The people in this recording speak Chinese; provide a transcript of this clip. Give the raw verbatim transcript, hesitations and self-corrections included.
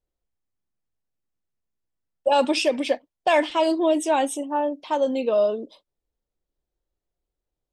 呃，不是不是，但是它跟空气净化器它它的那个